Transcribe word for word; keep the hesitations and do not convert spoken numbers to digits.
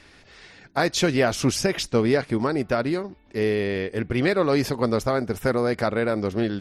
Ha hecho ya su sexto viaje humanitario. Eh, el primero lo hizo cuando estaba en tercero de carrera en dos mil